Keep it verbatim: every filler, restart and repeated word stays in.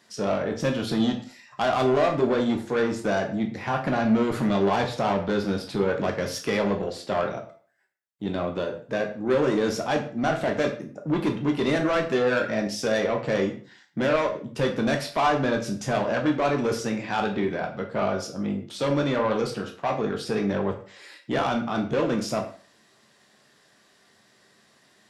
So it's interesting. You, I, I love the way you phrase that. You, how can I move from a lifestyle business to it like a scalable startup? You know, that that really is. I matter of fact, that we could we could end right there and say, okay, Meryl, take the next five minutes and tell everybody listening how to do that, because I mean, so many of our listeners probably are sitting there with, yeah, I'm I'm building something.